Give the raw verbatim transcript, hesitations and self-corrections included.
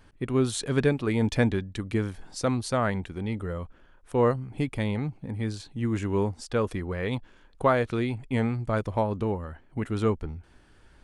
It was evidently intended to give some sign to the Negro, for he came, in his usual stealthy way, quietly in by the hall door, which was open.